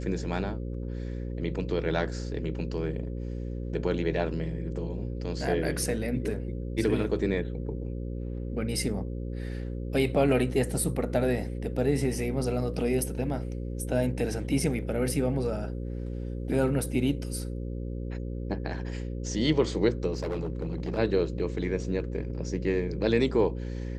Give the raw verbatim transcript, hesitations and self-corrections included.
fin de semana, es mi punto de relax, es mi punto de, de poder liberarme de todo. Entonces, ah, no, excelente. Y lo que el narco tiene eso un poco. Buenísimo. Oye, Pablo, ahorita ya está súper tarde. ¿Te parece si seguimos hablando otro día de este tema? Está interesantísimo y para ver si vamos a pegar unos tiritos. Sí, por supuesto. O sea, cuando, cuando quieras, yo, yo feliz de enseñarte. Así que, vale, Nico.